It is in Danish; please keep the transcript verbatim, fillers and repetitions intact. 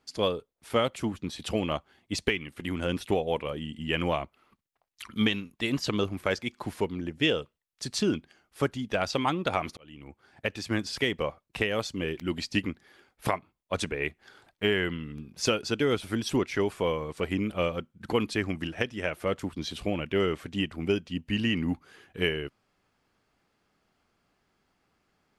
strøget fyrre tusind citroner i Spanien, fordi hun havde en stor ordre i, i januar. Men det endte så med, at hun faktisk ikke kunne få dem leveret til tiden, fordi der er så mange, der hamstrer lige nu, at det simpelthen skaber kaos med logistikken frem og tilbage. Øhm, så, så det var jo selvfølgelig et surt show for, for hende, og, og grunden til, at hun ville have de her fyrre tusind citroner, det var jo fordi, at hun ved, at de er billige nu. Øh,